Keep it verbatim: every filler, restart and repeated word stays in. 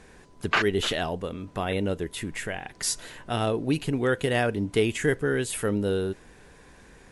the British album by another two tracks. Uh, we can work it out in Day Trippers from the